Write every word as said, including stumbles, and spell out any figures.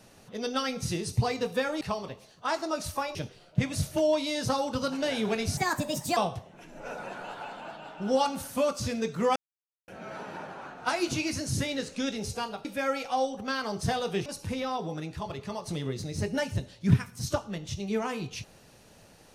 in the nineties, played a very comedy. I had the most famous. He was four years older than me when he started this job. One foot in the grave. Aging isn't seen as good in stand-up. A very old man on television. This P R woman in comedy come up to me recently and said, Nathan, you have to stop mentioning your age.